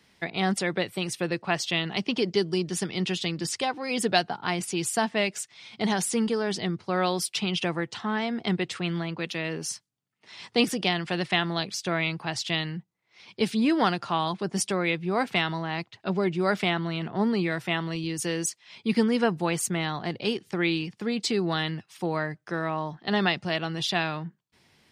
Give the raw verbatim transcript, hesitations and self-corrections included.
answer, but thanks for the question. I think it did lead to some interesting discoveries about the I C suffix and how singulars and plurals changed over time and between languages. Thanks again for the Familect story in question. If you want to call with the story of your Familect, a word your family and only your family uses, you can leave a voicemail at eight three, three two one, four, G I R L, and I might play it on the show.